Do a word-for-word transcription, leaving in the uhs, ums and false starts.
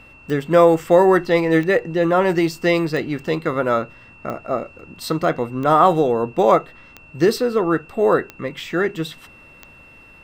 There's no forward thing, and there's there none of these things that you think of in a, a, a some type of novel or a book. This is a report. Make sure it just